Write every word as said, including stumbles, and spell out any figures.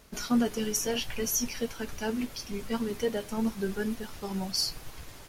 Un train d'atterrissage classique rétractable qui lui permettait d'atteindre de bonnes performances.